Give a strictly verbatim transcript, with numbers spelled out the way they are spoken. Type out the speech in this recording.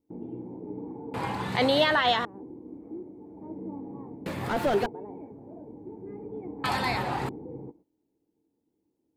อันนี้อะไรอะเอาส่วนกับอะไรอะไรอะ